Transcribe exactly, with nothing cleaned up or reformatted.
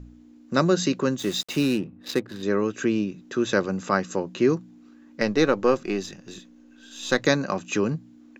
Number sequence is T six zero three two seven five four Q and date of birth is second of June